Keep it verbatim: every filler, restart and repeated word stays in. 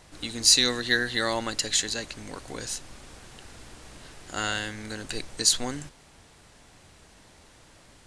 you can see over here, here are all my textures I can work with. I'm going to pick this one.